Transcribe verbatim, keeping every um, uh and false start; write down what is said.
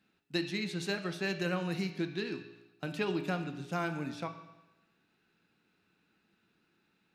that Jesus ever said that only he could do until we come to the time when he's talking.